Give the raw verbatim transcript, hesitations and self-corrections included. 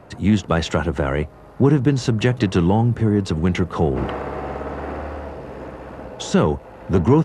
used by Stradivari would have been subjected to long periods of winter cold. So, the growth